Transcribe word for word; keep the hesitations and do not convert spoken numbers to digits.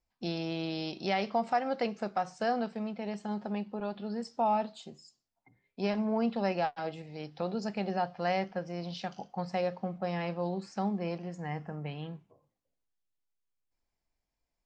E, e aí, conforme o tempo foi passando, eu fui me interessando também por outros esportes. E é muito legal de ver todos aqueles atletas e a gente já co- consegue acompanhar a evolução deles, né, também.